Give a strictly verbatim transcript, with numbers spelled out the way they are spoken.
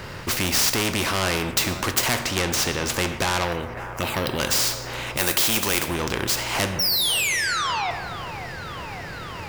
Luffy stay behind to protect Yensid as they battle the Heartless, and the Keyblade wielders head